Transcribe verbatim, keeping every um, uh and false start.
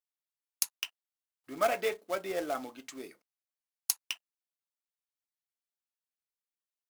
Dwe mar adek wadhi e lamo gi tweyo.